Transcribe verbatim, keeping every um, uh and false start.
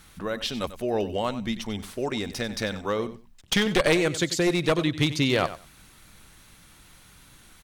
direction of four oh one between forty and ten ten Road. Tuned to A M six eighty W P T F.